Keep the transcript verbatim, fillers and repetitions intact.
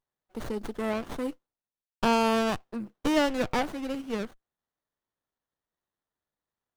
episodes ago, actually. Uh, and you're also going to hear